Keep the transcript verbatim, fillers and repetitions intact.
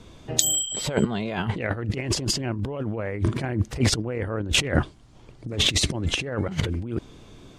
Certainly, yeah. Yeah, her dancing and singing on Broadway kind of takes away her in the chair. Unless she spun the chair around and wheelie.